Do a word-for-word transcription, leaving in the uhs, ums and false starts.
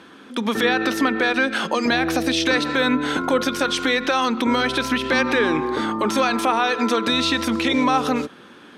Du bewertest mein Battle und merkst, dass ich schlecht bin. Kurze Zeit später und du möchtest mich battlen. Und so ein Verhalten sollte ich hier zum King machen.